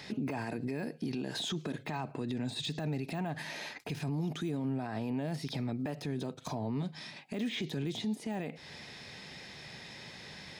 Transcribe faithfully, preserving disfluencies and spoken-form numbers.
Garg, il super capo di una società americana che fa mutui online, si chiama better punto com, è riuscito a licenziare